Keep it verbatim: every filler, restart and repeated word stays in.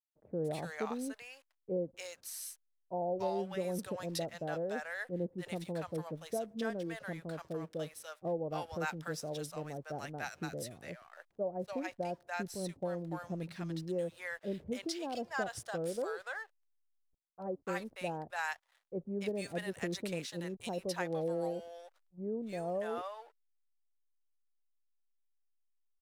curiosity, curiosity it's, it's always, always going, going to end, to up, end better up better than if you come, if you from, come a from a place of judgment, or you come from a place of, oh, well, that, oh, well, that person's just always been like that, and that's who they are. So I think that's super important when we come into the new year. And taking that a step further, I think that if you've been in education in any type of role, you know